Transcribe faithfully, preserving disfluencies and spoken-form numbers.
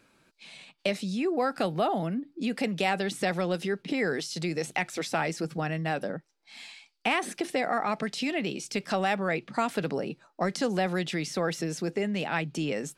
If you work alone, you can gather several of your peers to do this exercise with one another. Ask if there are opportunities to collaborate profitably or to leverage resources within the ideas